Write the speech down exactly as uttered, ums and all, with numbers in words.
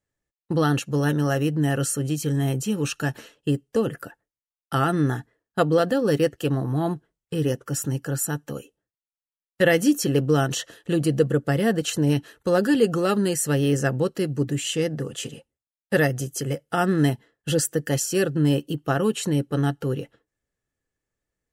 Бланш была миловидная, рассудительная девушка, и только. Анна обладала редким умом и редкостной красотой. Родители Бланш, люди добропорядочные, полагали главной своей заботой будущее дочери. Родители Анны, жестокосердные и порочные по натуре,